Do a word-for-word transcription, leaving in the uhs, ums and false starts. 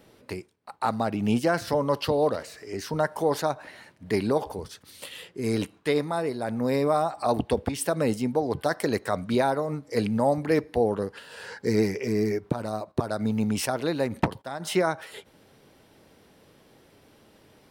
A Marinilla son ocho horas, es una cosa de locos. El tema de la nueva autopista Medellín-Bogotá, que le cambiaron el nombre por, eh, eh, para, para minimizarle la importancia.